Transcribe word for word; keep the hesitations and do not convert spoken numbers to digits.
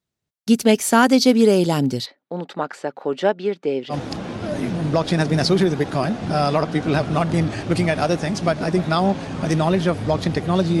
Gitmek sadece bir eylemdir. Unutmaksa koca bir devrim. Blockchain has been associated with Bitcoin. Uh, a lot of people have not been looking at other things, but I think now uh, the knowledge of blockchain technology